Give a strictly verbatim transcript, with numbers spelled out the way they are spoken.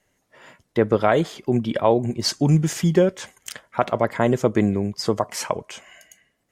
Der Bereich um die Augen ist unbefiedert, hat aber keine Verbindung zur Wachshaut.